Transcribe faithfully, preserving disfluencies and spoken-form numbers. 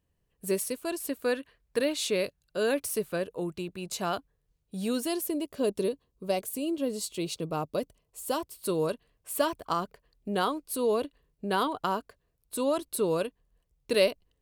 زِ صفر صفر ترٛےٚ شےٚ ٲٹھ صفر او ٹی پی چھا یوزر سٕنٛدِ خٲطرٕ ویکسیٖن رجسٹریشن باپتھ ستھ ژور ستھ اکھ نو ژور نو اکھ ژور ژور ترٛےٚ۔